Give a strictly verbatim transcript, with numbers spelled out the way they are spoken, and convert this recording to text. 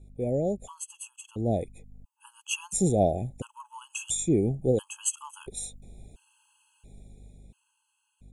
We are all constituted alike, and the chances are that what will interest you will interest others.